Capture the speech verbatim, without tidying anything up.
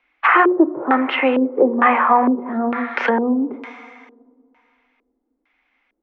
Have the plum trees in my hometown bloomed?